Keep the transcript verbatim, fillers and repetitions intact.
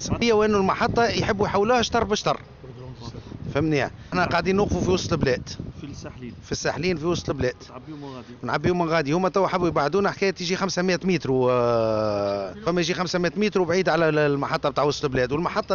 وين المحطة يحبوا يحولوها شطر بشطر، فهمني؟ احنا قاعدين نوقفوا في وسط البلاد، في الساحلين في الساحلين في وسط البلاد، نعبيو من غادي نعبيو من غادي. هما تو حبوا يبعدونا حكايه يجي خمسمائة متر و... فما يجي خمسمائة متر وبعيد على المحطه بتاع وسط البلاد، والمحطه